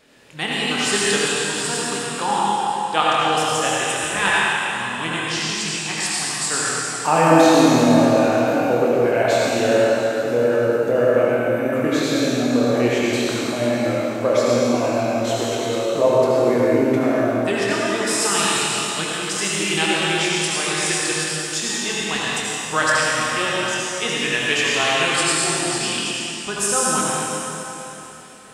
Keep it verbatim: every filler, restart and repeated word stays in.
Many of her symptoms were suddenly gone. Doctor Wilson said it's a pattern when you're choosing explant surgery. I am seeing more of that over the past year. There, there have been increases in the number of patients complaining of breast lymphomatosis, which is a relatively new term. There's no real science linking Cindy and other patients who have symptoms to implants. Breast illness isn't an official diagnosis or disease, but someone